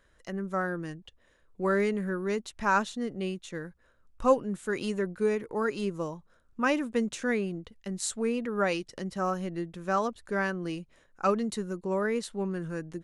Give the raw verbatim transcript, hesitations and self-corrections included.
an environment wherein her rich, passionate nature, potent for either good or evil, might have been trained and swayed right until it had developed grandly out into the glorious womanhood the